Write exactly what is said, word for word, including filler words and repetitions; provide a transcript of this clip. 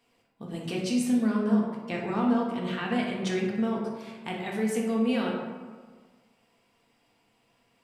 Well, then get you some raw milk. Get raw milk and have it and drink milk at every single meal.